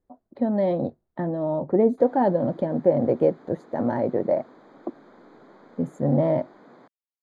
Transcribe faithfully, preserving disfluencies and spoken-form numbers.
去年あのクレジットカードのキャンペーンでゲットしたマイルでですね。